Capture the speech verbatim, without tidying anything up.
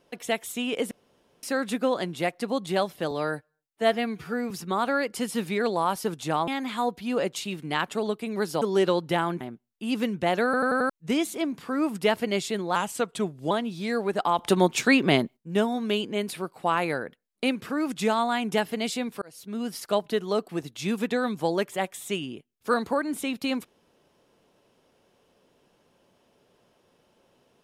X C is a surgical injectable gel filler that improves moderate to severe loss of jaw and help you achieve natural-looking results. Little downtime. Even better, this improved definition lasts up to one year with optimal treatment. No maintenance required. Improved jawline definition for a smooth, sculpted look with Juvederm Volux X C. For important safety information,